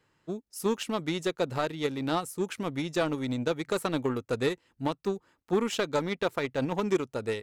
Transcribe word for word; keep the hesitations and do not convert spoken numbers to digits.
ಸೂಕ್ಷ್ಮ ಬೀಜಕಧಾರಿಯಲ್ಲಿನ ಸೂಕ್ಷ್ಮ ಬೀಜಾಣುವಿನಿಂದ ವಿಕಸನಗೊಳ್ಳುತ್ತದೆ ಮತ್ತು ಪುರುಷ ಗಮೀಟಫೈಟ್ ಅನ್ನು ಹೊಂದಿರುತ್ತದೆ.